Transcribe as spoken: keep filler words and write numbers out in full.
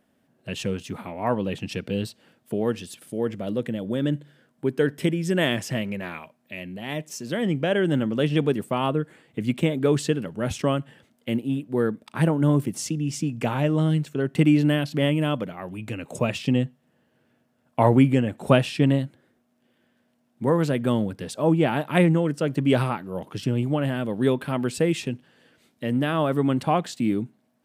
That shows you how our relationship is forged. It's forged by looking at women with their titties and ass hanging out. And that's, is there anything better than a relationship with your father? If you can't go sit at a restaurant and eat where, I don't know if it's C D C guidelines for their titties and ass to be hanging out, but are we going to question it? Are we going to question it? Where was I going with this? Oh, yeah, I, I know what it's like to be a hot girl because, you know, you want to have a real conversation. And now everyone talks to you